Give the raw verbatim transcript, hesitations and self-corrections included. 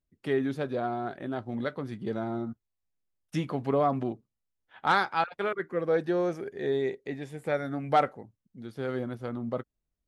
que ellos allá en la jungla consiguieran, sí, con puro bambú. Ah, ahora que lo recuerdo, ellos, eh, ellos estaban en un barco. Ellos se habían estado en un barco.